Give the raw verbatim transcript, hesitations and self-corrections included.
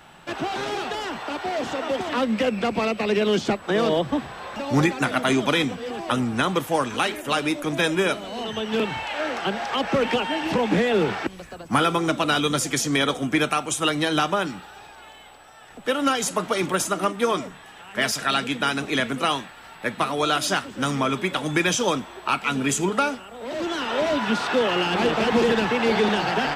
Ang ganda pala talaga ng shot na yun. Ngunit nakatayo pa rin ang number four light flyweight contender. An uppercut from hell. Malamang na panalo na si Casimero kung pinatapos na lang niya ang laban. Pero nais pagpa-impress ng kampyon. Kaya sa kalagitnaan ng eleventh round, nagpakawala siya ng malupit na kombinasyon at ang resulta? Oh, Diyos ko, wala na. Tinigil na.